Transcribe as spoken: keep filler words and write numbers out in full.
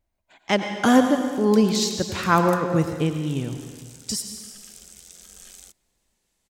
and unleash the power within you. Just